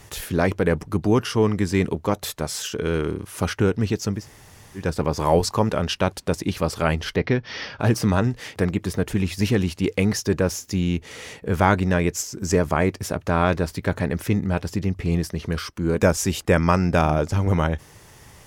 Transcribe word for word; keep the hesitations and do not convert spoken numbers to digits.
vielleicht bei der Geburt schon gesehen, oh Gott, das äh, verstört mich jetzt so ein bisschen, dass da was rauskommt, anstatt dass ich was reinstecke als Mann. Dann gibt es natürlich sicherlich die Ängste, dass die Vagina jetzt sehr weit ist ab da, dass die gar kein Empfinden mehr hat, dass die den Penis nicht mehr spürt, dass sich der Mann da, sagen wir mal,